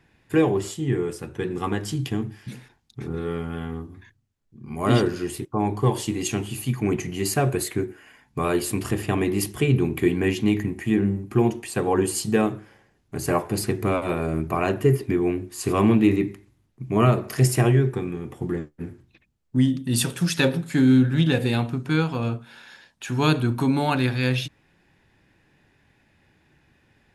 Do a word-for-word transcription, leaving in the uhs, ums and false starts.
Fleurs aussi, euh, ça peut être dramatique, hein. Euh, voilà, je sais pas encore si des scientifiques ont étudié ça parce que bah, ils sont très fermés d'esprit. Donc, euh, imaginer qu'une pu- une plante puisse avoir le sida, bah, ça leur passerait pas euh, par la tête. Mais bon, c'est vraiment des, des- voilà, très sérieux comme euh, problème. Oui, et surtout, je t'avoue que lui, il avait un peu peur, euh, tu vois, de comment allait réagir